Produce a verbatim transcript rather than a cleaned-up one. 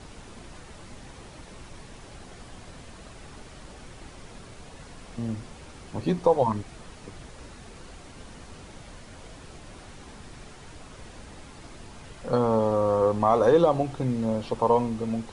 مم. اكيد طبعا. آه، مع العيلة ممكن شطرنج، ممكن